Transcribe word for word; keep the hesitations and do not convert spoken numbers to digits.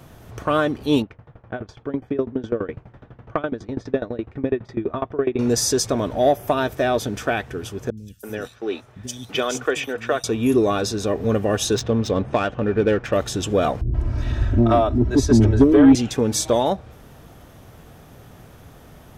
Prime Incorporated out of Springfield, Missouri. Prime is incidentally committed to operating this system on all five thousand tractors within their fleet. John Christian Trucks utilizes our, one of our systems on five hundred of their trucks as well. Uh, the system is very easy to install.